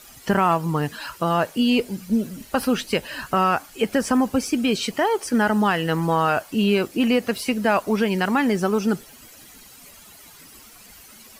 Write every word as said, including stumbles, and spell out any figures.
травмы. И, послушайте, это само по себе считается нормальным, и, или это всегда уже ненормально и заложено